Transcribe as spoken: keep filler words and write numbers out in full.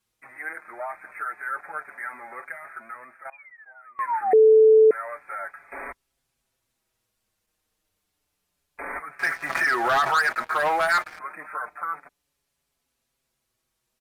Units at Los Angeles Airport to be on the lookout for known felons flying in from L S X. Code sixty-two, robbery at the Prolapse, looking for a perp.